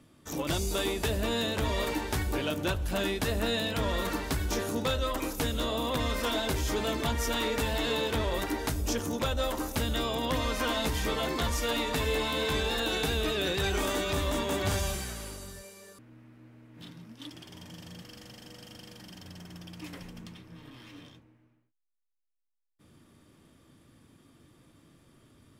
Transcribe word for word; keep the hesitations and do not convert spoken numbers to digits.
خونم بیده روز دلم در قیده روز چه خوبه دخت نازک شدم من سیده روز چه خوبه دخت نازک شدم من سیده روز